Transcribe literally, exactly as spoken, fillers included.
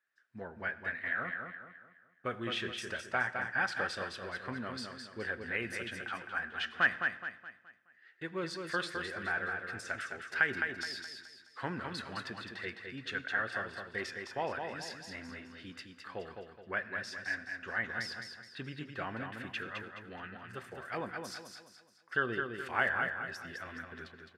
more wet than air. But we should step back and ask ourselves why Komnenos would have made such an outlandish claim. It was firstly a matter of conceptual tidiness. Komnenos wanted to take each of Aristotle's basic qualities, namely heat, cold, wetness, and dryness, to be the dominant feature of one of the four elements. Clearly, fire is the element that is